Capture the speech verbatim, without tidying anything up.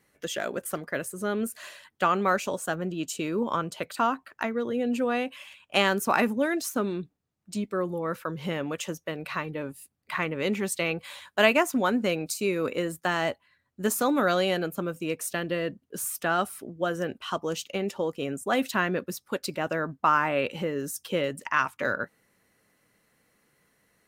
the show with some criticisms. Don Marshall seventy-two on TikTok I really enjoy. And so I've learned some deeper lore from him, which has been kind of kind of interesting. But I guess one thing too is that the Silmarillion and some of the extended stuff wasn't published in Tolkien's lifetime. It was put together by his kids after